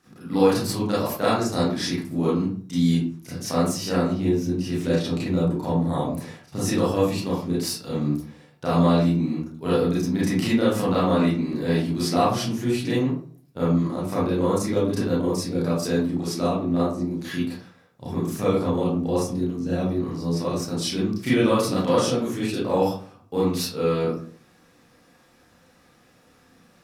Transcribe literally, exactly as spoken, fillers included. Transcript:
Leute zurück nach Afghanistan geschickt wurden, die seit zwanzig Jahren hier sind, hier vielleicht schon Kinder bekommen haben. Das passiert auch häufig noch mit ähm, damaligen, oder mit, mit den Kindern von damaligen äh, jugoslawischen Flüchtlingen. Ähm, Anfang der neunziger, Mitte der neunziger gab es ja in Jugoslawien einen wahnsinnigen Krieg, auch mit dem Völkermord in Bosnien und Serbien und so, das war alles ganz schlimm. Viele Leute sind nach Deutschland geflüchtet auch und äh,